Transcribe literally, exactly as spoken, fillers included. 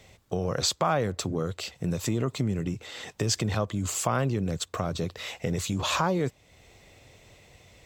or aspire to work in the theater community, this can help you find your next project. And if you hire